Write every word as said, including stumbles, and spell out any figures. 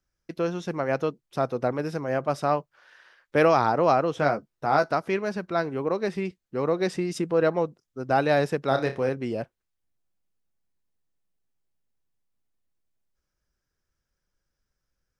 y todo eso se me había, to- o sea, totalmente se me había pasado. Pero Aro, Aro, o sea, está, está firme ese plan. Yo creo que sí, yo creo que sí, sí podríamos darle a ese plan después del billar.